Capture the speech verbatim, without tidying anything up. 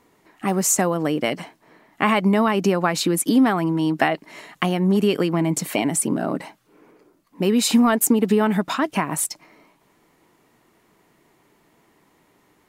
I was so elated. I had no idea why she was emailing me, but I immediately went into fantasy mode. Maybe she wants me to be on her podcast.